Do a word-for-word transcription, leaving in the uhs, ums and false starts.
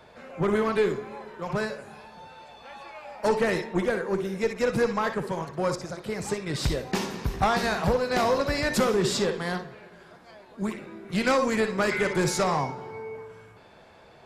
What do we want to do? You want to play it? Okay, we got it. Okay, you get to get up to the microphones, boys, because I can't sing this shit. All right, now, hold it now. Hold, let me intro this shit, man. We, you know we didn't make up this song.